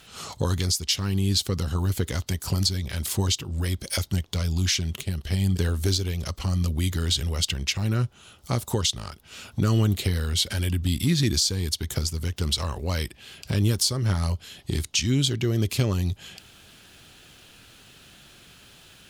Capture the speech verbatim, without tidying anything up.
or against the Chinese for the horrific ethnic cleansing and forced rape ethnic dilution campaign they're visiting upon the Uyghurs in Western China? Of course not. No one cares, and it'd be easy to say it's because the victims aren't white, and yet somehow, if Jews are doing the killing,